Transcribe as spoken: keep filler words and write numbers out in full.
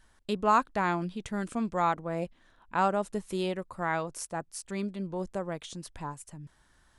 A block down, he turned from Broadway, out of the theater crowds that streamed in both directions past him.